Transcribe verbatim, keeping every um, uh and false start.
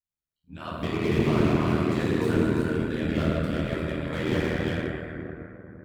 నా